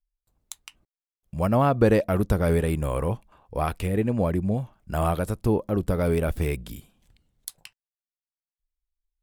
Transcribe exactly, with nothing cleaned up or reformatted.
Mwana wa mbere arutaga wĩra Inooro, wa kerĩ nĩ mwarimũ na wa gatatũ arutaga wĩra bengi.